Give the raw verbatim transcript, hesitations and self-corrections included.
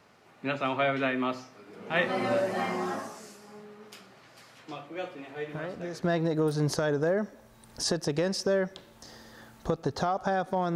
皆さんおはようございます。はい。Right, this magnet goes inside of there, sits against there. Put the top half on